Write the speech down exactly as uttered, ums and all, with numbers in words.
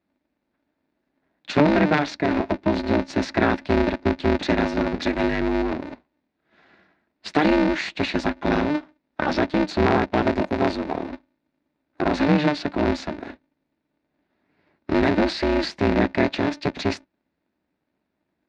Člun rybářského opozdilce se s krátkým drtnutím přirazil k dřevěnému molu. Starý muž tiše zaklal a zatímco malé plavidlo uvazoval, rozhlížel se kolem sebe. Nebyl si jistý, v jaké části přístavu